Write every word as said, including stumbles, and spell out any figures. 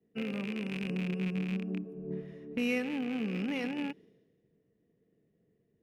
N